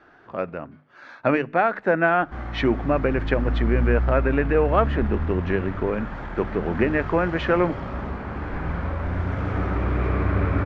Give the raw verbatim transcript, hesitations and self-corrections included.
האדם. המרפאה הקטנה שהוקמה ב-אלף תשע מאות שבעים ואחת על ידי הוריו של דוקטור ג'רי כהן, דוקטור אוגניה כהן ושלום